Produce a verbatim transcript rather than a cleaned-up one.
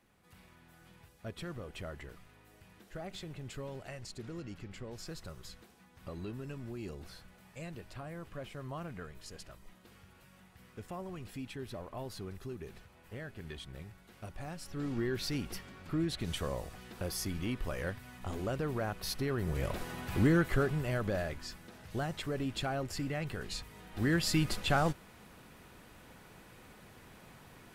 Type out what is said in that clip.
a turbocharger, traction control and stability control systems, aluminum wheels, and a tire pressure monitoring system. The following features are also included: air conditioning, a pass-through rear seat, cruise control, a C D player, a leather-wrapped steering wheel, rear curtain airbags, latch-ready child seat anchors, rear seat child